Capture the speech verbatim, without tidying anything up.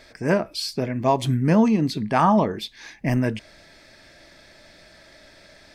this that involves millions of dollars, and the